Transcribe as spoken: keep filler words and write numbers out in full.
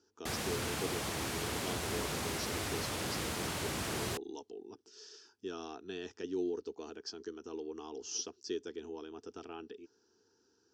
kasvujen kotipalvelujen valtavirtapuolisen keskikäisen lopulla. Ja ne ehkä juurtu kahdeksankymmentäluvun alussa, siitäkin huolimatta, että Rand